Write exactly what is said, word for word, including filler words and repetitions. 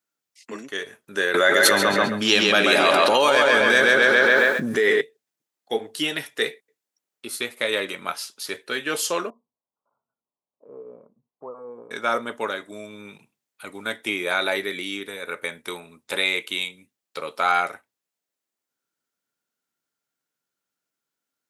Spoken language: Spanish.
Porque de verdad que son bien variados. Todo depende de con quién esté y si es que hay alguien más. Si estoy yo solo, eh, puede darme por algún, alguna actividad al aire libre, de repente un trekking, trotar.